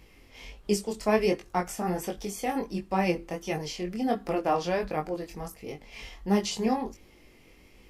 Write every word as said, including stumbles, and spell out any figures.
Искусствовед Оксана Саркисян и поэт Татьяна Щербина продолжают работать в Москве. Начнем